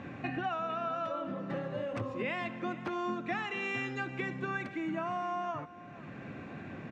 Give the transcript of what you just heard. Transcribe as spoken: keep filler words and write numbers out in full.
Si es con tu cariño que estoy que yo